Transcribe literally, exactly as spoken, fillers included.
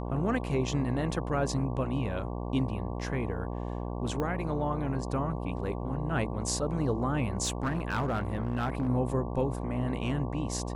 On one occasion, an enterprising Baniya, Indian trader, was riding along on his donkey late one night when suddenly a lion sprang out on him, knocking him over both man and beast.